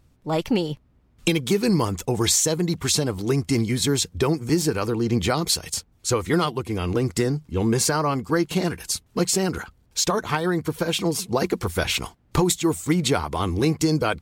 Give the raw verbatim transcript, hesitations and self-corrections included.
like me. In a given month, over seventy percent of LinkedIn users don't visit other leading job sites. So if you're not looking on LinkedIn, you'll miss out on great candidates like Sandra. Start hiring professionals like a professional. Post your free job on linkedin dot